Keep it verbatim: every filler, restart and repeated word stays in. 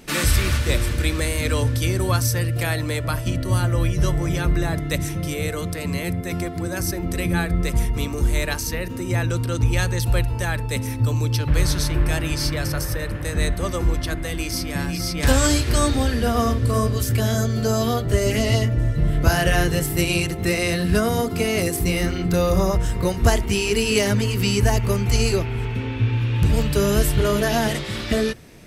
Decirte, primero quiero acercarme, bajito al oído voy a hablarte. Quiero tenerte, que puedas entregarte, mi mujer hacerte y al otro día despertarte. Con muchos besos y caricias, hacerte de todo muchas delicias. Estoy como loco buscándote para decirte lo que siento. Compartiría mi vida contigo, junto a explorar el